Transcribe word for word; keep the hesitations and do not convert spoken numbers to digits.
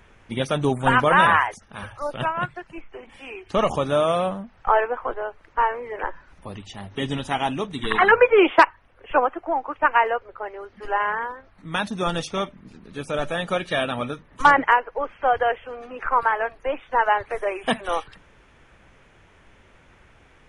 دیگه اصلا دومین بار نرفت. گفتم تو بیست و شش. تو رو خدا؟ آره به خدا فهمیدم. باریکلا. بدون تقلب دیگه. الان میدونی ش... شما تو کنکور تقلب میکنی اصولا؟ من تو دانشگاه جسارتا این کارو کردم. حالا من از استاداشون میخوام الان بشنون صدایشونو.